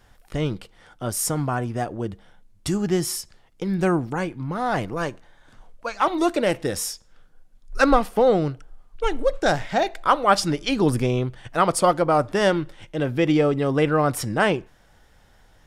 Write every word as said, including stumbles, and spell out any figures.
think of somebody that would do this in their right mind. Like, like I'm looking at this on my phone. Like, what the heck? I'm watching the Eagles game, and I'm going to talk about them in a video, you know, later on tonight.